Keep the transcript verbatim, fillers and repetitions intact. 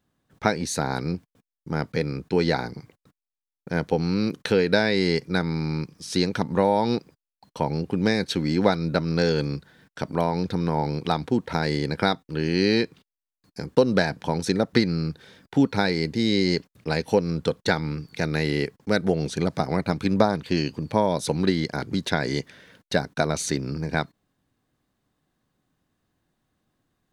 ภาคอีสานมาเป็นตัวอย่างผมเคยได้นำเสียงขับร้องของคุณแม่ชวีวรรณดำเนินขับร้องทำนองลำพูดไทยนะครับหรือต้นแบบของศิลปินพูดไทยที่หลายคนจดจำกันในแวดวงศิลปะวัฒนธรรมพื้นบ้านคือคุณพ่อสมรีอาจวิชัยจากกาฬสินธุ์นะครับ